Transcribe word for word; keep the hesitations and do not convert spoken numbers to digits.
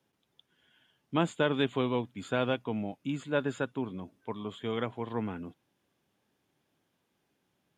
Más tarde fue bautizada como Isla de Saturno por los geógrafos romanos.